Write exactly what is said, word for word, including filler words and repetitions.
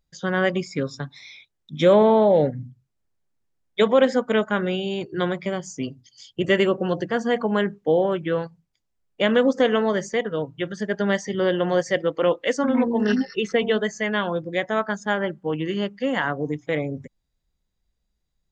Suena deliciosa. Yo, yo por eso creo que a mí no me queda así. Y te digo, como estoy cansada de comer pollo, y a mí me gusta el lomo de cerdo. Yo pensé que tú me decías lo del lomo de cerdo, pero eso mismo comí, hice yo de cena hoy, porque ya estaba cansada del pollo. Y dije, ¿qué hago diferente?